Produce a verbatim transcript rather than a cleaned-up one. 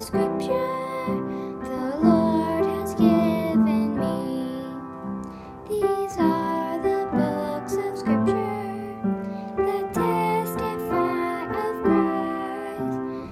Scripture the Lord has given me. These are the books of Scripture that testify of Christ.